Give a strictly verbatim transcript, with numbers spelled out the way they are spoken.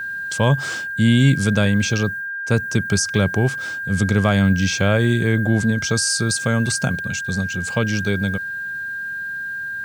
i wydaje mi się, że te typy sklepów wygrywają dzisiaj głównie przez swoją dostępność. To znaczy wchodzisz do jednego